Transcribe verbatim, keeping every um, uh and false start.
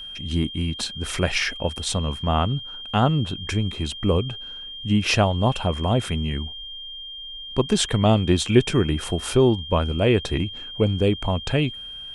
ye eat the flesh of the Son of Man, and drink his blood, ye shall not have life in you. But this command is literally fulfilled by the laity when they partake